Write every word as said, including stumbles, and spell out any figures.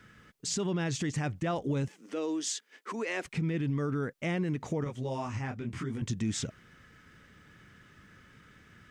civil magistrates have dealt with those who have committed murder and in a court of law have been proven to do so.